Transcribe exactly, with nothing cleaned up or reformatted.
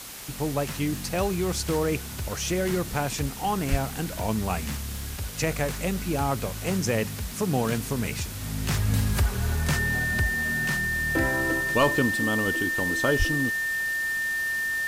People like you tell your story or share your passion on air and online. Check out n p r dot n z for more information. Welcome to Manawatu Conversations.